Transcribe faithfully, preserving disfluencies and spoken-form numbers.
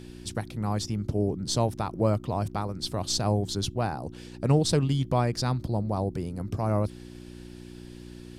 recognise the importance of that work-life balance for ourselves as well, and also lead by example on well-being and prioritise